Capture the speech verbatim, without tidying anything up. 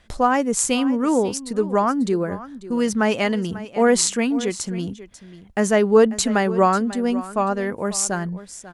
apply the same rules to the wrongdoer who is my enemy or a stranger to me, as I would to my wrongdoing father or son.